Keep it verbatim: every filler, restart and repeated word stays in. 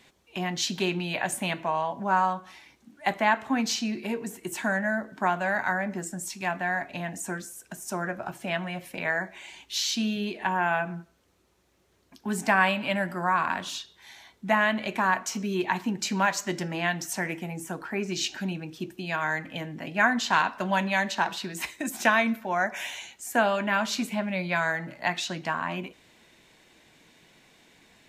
and she gave me a sample. Well, at that point, she it was it's her and her brother are in business together, and it's sort of a, sort of a family affair. She um, was dying in her garage. Then it got to be, I think, too much. The demand started getting so crazy, she couldn't even keep the yarn in the yarn shop, the one yarn shop she was dying for. So now she's having her yarn actually dyed.